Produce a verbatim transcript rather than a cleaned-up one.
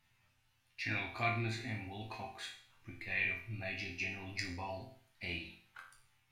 General Cadmus M. Wilcox, brigade of Major General Jubal A.